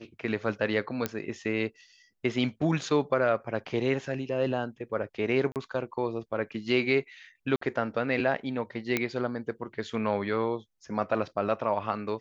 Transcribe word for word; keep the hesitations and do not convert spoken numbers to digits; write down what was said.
que le faltaría como ese, ese, ese impulso para, para querer salir adelante, para querer buscar cosas, para que llegue lo que tanto anhela y no que llegue solamente porque su novio se mata la espalda trabajando